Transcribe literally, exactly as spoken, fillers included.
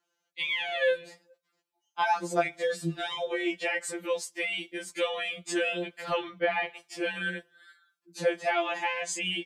And I was like, there's no way Jacksonville State is going to come back to to Tallahassee